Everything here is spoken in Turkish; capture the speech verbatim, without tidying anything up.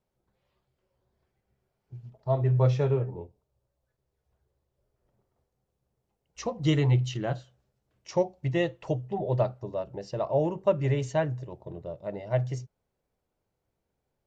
Tam bir başarı örneği. Çok gelenekçiler, çok bir de toplum odaklılar. Mesela Avrupa bireyseldir o konuda. Hani herkes